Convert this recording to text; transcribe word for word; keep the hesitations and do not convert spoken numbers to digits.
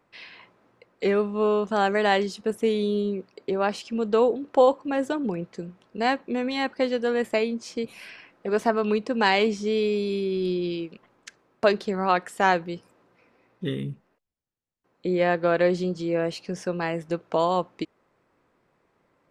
Eu vou falar a verdade, tipo assim, eu acho que mudou um pouco, mas não muito. Né? Na minha época de adolescente, eu gostava muito mais de punk rock, sabe? E E agora, hoje em dia, eu acho que eu sou mais do pop.